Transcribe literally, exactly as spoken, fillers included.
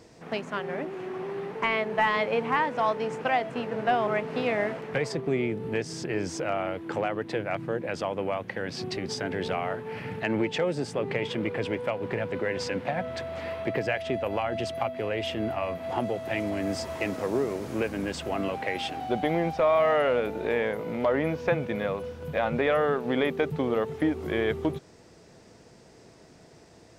place on Earth, and that it has all these threats even though we're here. Basically, this is a collaborative effort, as all the Wildcare Institute centers are. And we chose this location because we felt we could have the greatest impact, because actually the largest population of Humboldt penguins in Peru live in this one location. The penguins are uh, marine sentinels, and they are related to their feed, uh, food